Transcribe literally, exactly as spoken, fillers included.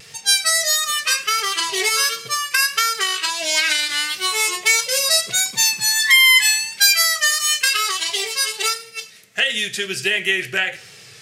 Hey YouTube, it's Dan Gage back